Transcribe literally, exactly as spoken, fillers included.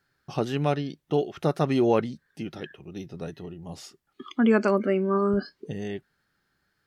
始まりと再び終わりっていうタイトルでいただいております。ありがとうございます。えー、